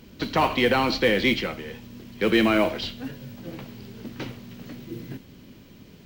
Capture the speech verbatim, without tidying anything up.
To talk to you downstairs, each of you. He'll be in my office.